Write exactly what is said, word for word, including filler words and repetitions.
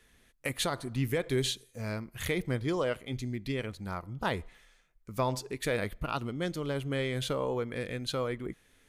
Exact, die werd dus um, op een gegeven moment heel erg intimiderend naar mij. Want ik zei, ik praat met mentorles mee en zo en, en zo. Ik doe, ik,